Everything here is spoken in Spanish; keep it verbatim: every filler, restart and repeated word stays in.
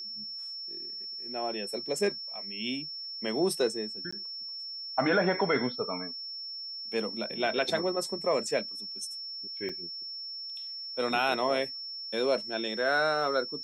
eh, en la variedad está el placer. A mí me gusta ese desayuno. A mí el ajiaco me gusta también. Pero la, la, la changua es más controversial, por supuesto. Sí, sí, sí. Pero nada, no, eh. Eduard, me alegra hablar contigo.